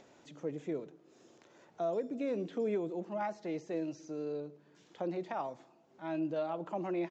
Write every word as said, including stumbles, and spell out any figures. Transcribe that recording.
create field. Uh, we began to use OpenResty since uh, twenty twelve, and uh, our company